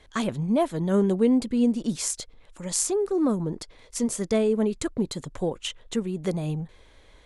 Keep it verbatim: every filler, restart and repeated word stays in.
I have never known the wind to be in the east for a single moment since the day when he took me to the porch to read the name.